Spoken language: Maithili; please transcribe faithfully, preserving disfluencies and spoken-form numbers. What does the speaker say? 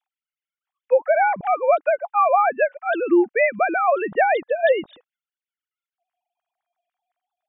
ओकरा भगवतक आवाजक अनुरूपे बनाओल जाइत अछि।